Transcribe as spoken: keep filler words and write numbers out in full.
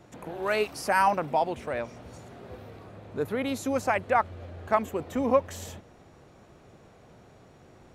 Great sound and bobble trail. The three D Suicide Duck comes with two hooks,